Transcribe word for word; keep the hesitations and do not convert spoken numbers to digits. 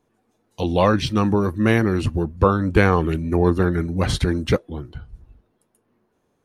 A large number of manors were burned down in northern and western Jutland.